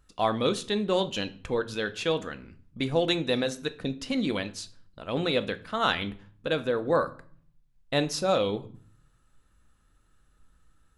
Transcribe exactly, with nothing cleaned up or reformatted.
are most indulgent towards their children, beholding them as the continuance not only of their kind, but of their work. And so,